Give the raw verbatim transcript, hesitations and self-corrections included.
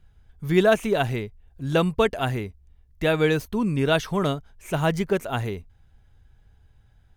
विलासी आहे, लंपट आहे, त्यावेळेस तू निराश होणं साहजिकच आहे.